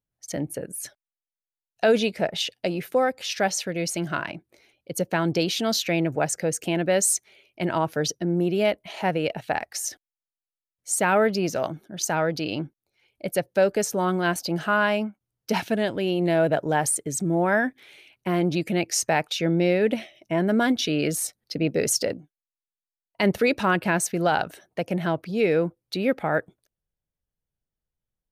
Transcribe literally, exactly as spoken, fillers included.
senses. O G Kush, a euphoric, stress-reducing high. It's a foundational strain of West Coast cannabis and offers immediate, heavy effects. Sour Diesel, or Sour D. It's a focused, long-lasting high. Definitely know that less is more, and you can expect your mood and the munchies to be boosted. And three podcasts we love that can help you do your part